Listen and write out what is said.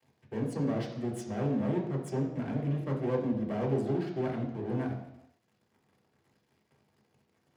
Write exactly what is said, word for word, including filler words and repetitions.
Wenn zum Beispiel zwei neue Patienten eingeliefert werden, die beide so schwer an Corona